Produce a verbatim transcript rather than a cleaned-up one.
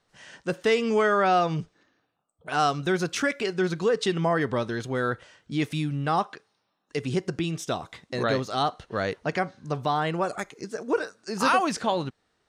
the thing where um um there's a trick, there's a glitch in Mario Brothers where if you knock. If you hit the beanstalk and right. it goes up, right? Like I'm, the vine, what? Like, is that, what is it? I always call it.